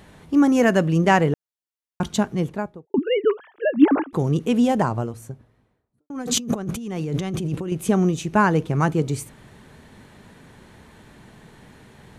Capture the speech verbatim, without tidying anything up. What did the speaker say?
in maniera da blindare la marcia nel tratto compreso tra via Marconi e via D'Avalos. Una cinquantina gli agenti di polizia municipale chiamati a gestire